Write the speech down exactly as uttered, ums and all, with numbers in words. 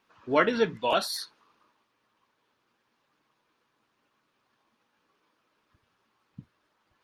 What is it, boss?